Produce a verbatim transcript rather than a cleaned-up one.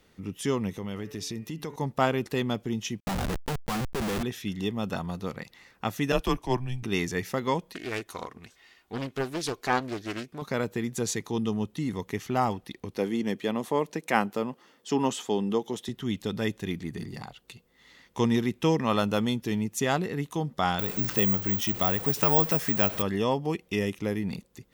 In introduzione, come avete sentito, compare il tema principale, con quante belle figlie Madame Adoré, affidato al corno inglese, ai fagotti e ai corni. Un improvviso cambio di ritmo caratterizza il secondo motivo, che flauti, ottavino e pianoforte cantano su uno sfondo costituito dai trilli degli archi. Con il ritorno all'andamento iniziale ricompare il tema principale, questa volta affidato agli oboi e ai clarinetti.